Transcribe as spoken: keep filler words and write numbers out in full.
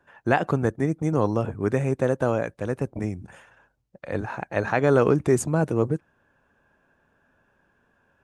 لا كنا اتنين اتنين والله، وده هي تلاتة و... تلاتة اتنين. الح... الحاجة لو قلت اسمها تبقى بيت.